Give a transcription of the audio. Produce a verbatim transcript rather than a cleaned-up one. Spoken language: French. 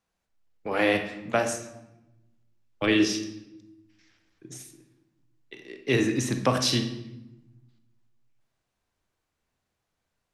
Ouais, bah, c- oui. Et, et cette partie.